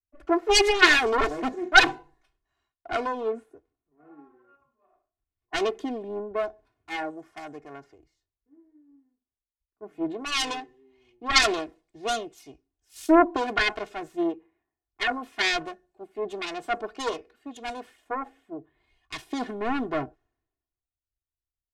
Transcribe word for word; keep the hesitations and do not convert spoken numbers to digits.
Olha isso. Olha que linda a almofada que ela fez. Com fio de malha. E olha, gente, super dá pra fazer almofada com fio de malha. Sabe por quê? Porque o fio de malha é fofo. A Fernanda,